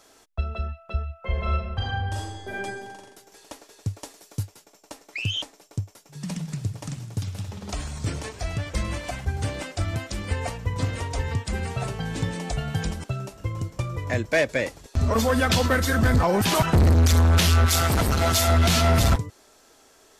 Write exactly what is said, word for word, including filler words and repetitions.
El Pepe. Os voy a convertirme en auto.